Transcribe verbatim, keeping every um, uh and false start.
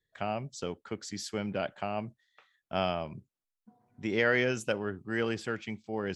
com. So cooksey swim dot com. Um, the areas that we're really searching for is